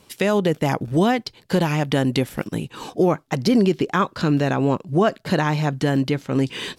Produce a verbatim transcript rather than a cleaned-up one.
failed at that, what could I have done differently? Or I didn't get the outcome that I want. What could I have done differently